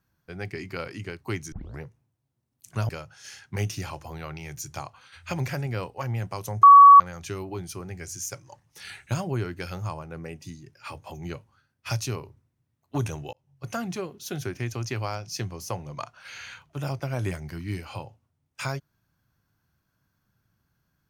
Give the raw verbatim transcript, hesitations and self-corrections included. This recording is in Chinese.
的那个一个一个柜子里面，然后个媒体好朋友你也知道，他们看那个外面的包装那样，就会问说那个是什么。然后我有一个很好玩的媒体好朋友，他就问了我，我当然就顺水推舟借花献佛送了嘛。不到大概两个月后，他